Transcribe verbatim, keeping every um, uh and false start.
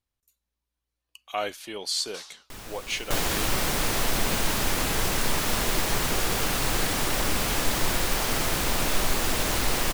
I feel sick. What should I do?